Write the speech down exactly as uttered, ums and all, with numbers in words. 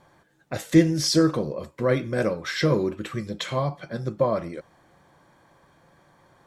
A thin circle of bright metal showed between the top and the body.